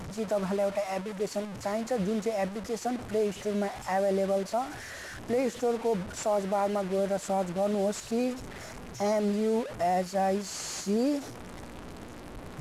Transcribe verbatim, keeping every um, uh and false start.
कि तपाईहरुलाई एउटा एप्लिकेसन चाहिन्छ जुन चाहिँ एप्लिकेसन प्ले स्टोरमा अवेलेबल छ। प्ले स्टोरको सर्च बारमा गएर सर्च गर्नुहोस् C M U S I C